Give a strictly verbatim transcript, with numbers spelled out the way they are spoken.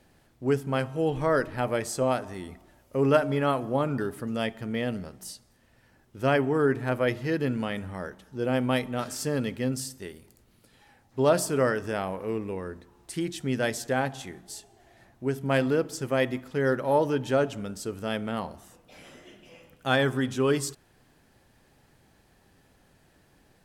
With my whole heart have I sought thee. O let me not wander from thy commandments. Thy word have I hid in mine heart, that I might not sin against thee. Blessed art thou, O Lord. Teach me thy statutes. With my lips have I declared all the judgments of thy mouth. I have rejoiced